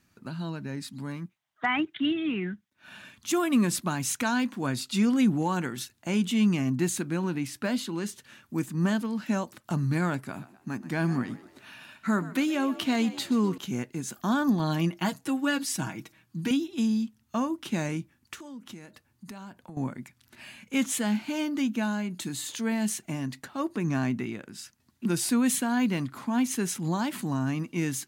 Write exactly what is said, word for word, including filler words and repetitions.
the holidays bring. Thank you. Joining us by Skype was Julie Waters, Aging and Disability Specialist with Mental Health America, Montgomery. Her B O K Toolkit is online at the website B E O K toolkit dot org. It's a handy guide to stress and coping ideas. The Suicide and Crisis Lifeline is